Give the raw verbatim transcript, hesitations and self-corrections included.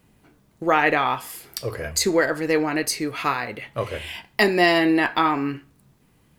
ride off okay. to wherever they wanted to hide. Okay. And then um,